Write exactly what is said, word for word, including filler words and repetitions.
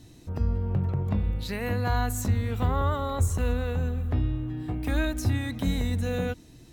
J'ai l'assurance que tu guides